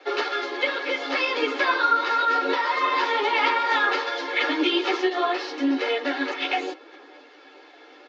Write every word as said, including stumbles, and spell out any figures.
Dieses Leuchten der Nacht.